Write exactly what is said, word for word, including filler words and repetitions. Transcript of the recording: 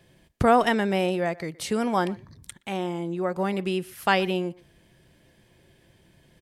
Pro M M A record two and one, and you are going to be fighting